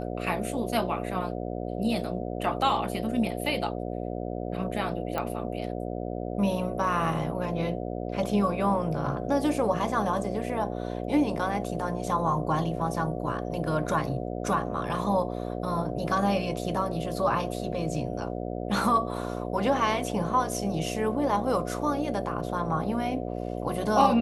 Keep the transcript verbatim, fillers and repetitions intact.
函数在网上你也能找到，而且都是免费的，然后这样就比较方便。明白，我感觉还挺有用的。那就是我还想了解，就是因为你刚才提到你想往管理方向管那个转移转嘛，然后嗯，你刚才也提到你是做 I T 背景的，然后我就还挺好奇，你是未来会有创业的打算吗？因为我觉得、哦